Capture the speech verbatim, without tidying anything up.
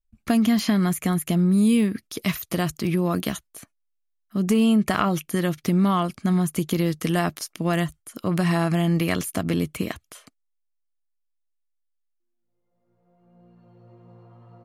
Kroppen kan kännas ganska mjuk efter att du yogat. Och det är inte alltid optimalt när man sticker ut i löpspåret och behöver en del stabilitet.